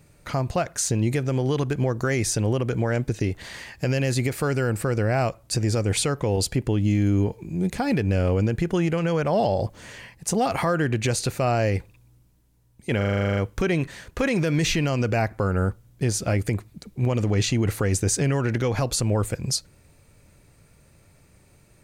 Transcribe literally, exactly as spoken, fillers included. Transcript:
complex, and you give them a little bit more grace and a little bit more empathy. And then as you get further and further out to these other circles, people you kind of know, and then people you don't know at all, it's a lot harder to justify, you know, putting putting the mission on the back burner is, I think, one of the ways she would phrase this, in order to go help some orphans.